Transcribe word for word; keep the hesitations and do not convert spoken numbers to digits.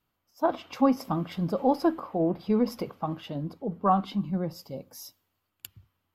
Such choice functions are also called heuristic functions or branching heuristics.